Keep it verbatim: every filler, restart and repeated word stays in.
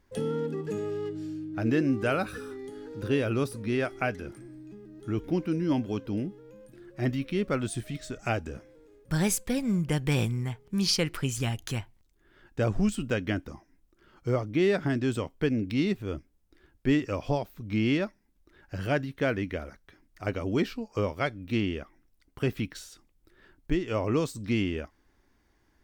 Anen dalach dre alos ger ad. Le contenu en breton, indiqué par le suffixe ad. Brespen da ben, Michel Priziac. Da housu da gintan. Ur ger hein deus ur pen gev, pe ur horf ger, radical egalak. Hag a wecho ur rak ger, préfixe, pe ur los ger.